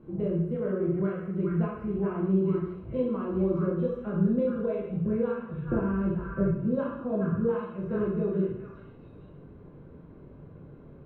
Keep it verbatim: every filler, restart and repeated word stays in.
There's zero regrets is exactly what I needed in my wardrobe. Just a midweight black bag, as black on black is going to go with